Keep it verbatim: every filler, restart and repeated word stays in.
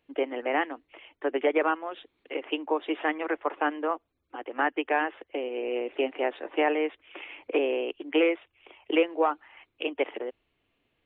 en el verano. Entonces ya llevamos eh, cinco o seis años reforzando matemáticas, eh, ciencias sociales, eh, inglés, lengua en tercero de